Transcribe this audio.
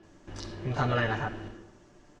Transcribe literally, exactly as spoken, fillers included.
มึงทำอะไรนะครับ